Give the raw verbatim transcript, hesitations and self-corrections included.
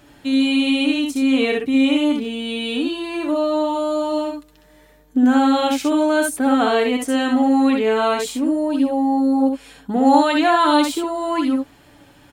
и терпеливо нашел старец молящую, молящую.